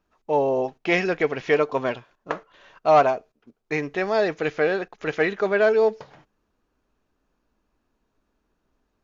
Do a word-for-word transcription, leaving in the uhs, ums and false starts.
o qué es lo que prefiero comer, ¿no? Ahora, en tema de preferir, preferir comer algo,